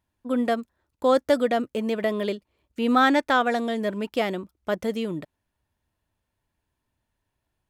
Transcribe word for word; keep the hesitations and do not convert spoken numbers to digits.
ഗുണ്ടം, കോത്തഗുഡം എന്നിവിടങ്ങളിൽ വിമാനത്താവളങ്ങൾ നിർമ്മിക്കാനും പദ്ധതിയുണ്ട്.